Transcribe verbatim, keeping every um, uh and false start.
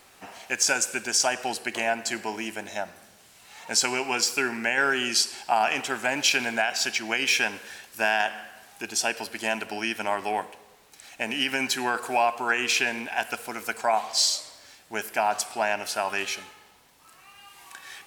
it says the disciples began to believe in him. And so it was through Mary's uh, intervention in that situation that the disciples began to believe in our Lord. And even to her cooperation at the foot of the cross with God's plan of salvation.